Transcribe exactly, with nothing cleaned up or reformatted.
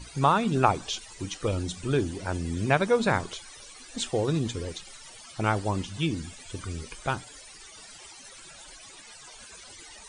My light, which burns blue and never goes out, has fallen into it, and I want you to bring it back.